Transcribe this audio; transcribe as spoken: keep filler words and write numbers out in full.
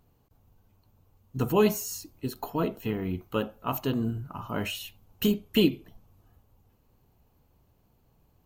The voice is quite varied, but often a harsh "peep, peep".